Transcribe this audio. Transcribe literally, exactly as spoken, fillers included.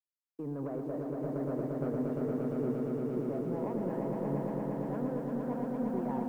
in the way that everybody sort of to get more organized and download some stuff into the app.